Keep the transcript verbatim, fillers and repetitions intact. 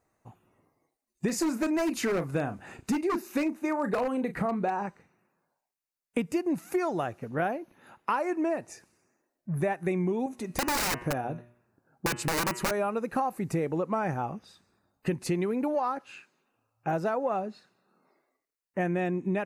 This is the nature of them. Did you think they were going to come back? It didn't feel like it, right? I admit that they moved to the iPad, which made its way onto the coffee table at my house, continuing to watch, as I was, and then Netflix